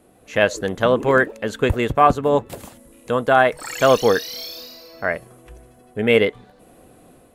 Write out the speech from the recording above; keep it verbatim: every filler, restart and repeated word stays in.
chest, then teleport as quickly as possible. Don't die. Teleport. Alright. We made it.